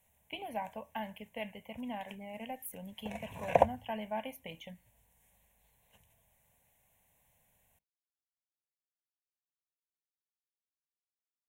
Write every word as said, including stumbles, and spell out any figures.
Viene usato anche per determinare le relazioni che intercorrono tra le varie specie.